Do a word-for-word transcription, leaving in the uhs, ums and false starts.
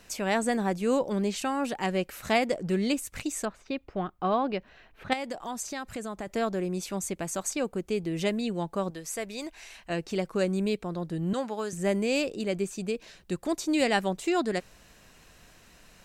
Sur AirZen Radio, on échange avec Fred de l'esprit sorcier point org. Fred, ancien présentateur de l'émission C'est pas sorcier, aux côtés de Jamy ou encore de Sabine, euh, qu'il a co-animé pendant de nombreuses années. Il a décidé de continuer à l'aventure de la